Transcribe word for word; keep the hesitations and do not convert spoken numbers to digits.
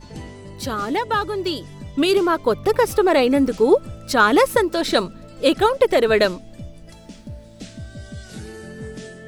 చాలా బాగుంది! మీరు మా కొత్త కస్టమర్ అయినందుకు చాలా సంతోషం. ఎకౌంటు తెరవడం